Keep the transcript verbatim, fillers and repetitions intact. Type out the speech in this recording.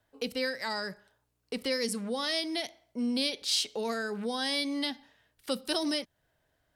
If there are, if there is one niche or one fulfillment